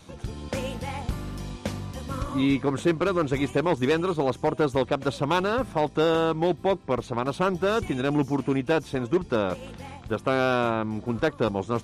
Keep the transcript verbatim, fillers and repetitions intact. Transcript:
I, com sempre, doncs aquí estem els divendres a les portes del cap de setmana. Falta molt poc per Setmana Santa. Tindrem l'oportunitat, sens dubte, d'estar en contacte amb els nostres